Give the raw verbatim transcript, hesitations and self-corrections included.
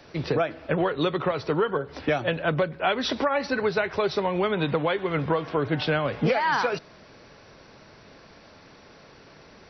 Right. And live across the river. Yeah. And, uh, but I was surprised that it was that close among women that the white women broke for Cuccinelli. Yeah. yeah. So